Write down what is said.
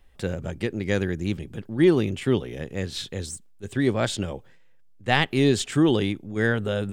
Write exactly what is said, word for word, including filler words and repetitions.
uh, about getting together in the evening. But really and truly, as as the three of us know, that is truly where the